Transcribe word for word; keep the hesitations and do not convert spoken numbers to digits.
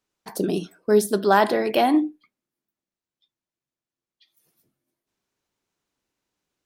to me. Where's the bladder again?